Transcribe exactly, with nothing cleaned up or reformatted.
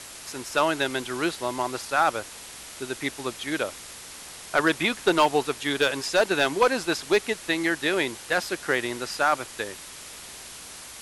and selling them in Jerusalem on the Sabbath to the people of Judah. I rebuked the nobles of Judah and said to them, "What is this wicked thing you're doing, desecrating the Sabbath day?"